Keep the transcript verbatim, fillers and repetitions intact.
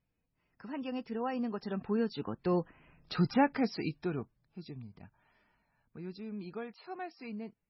그 환경에 들어와 있는 것처럼 보여주고 또 조작할 수 있도록 해줍니다. 뭐 요즘 이걸 체험할 수 있는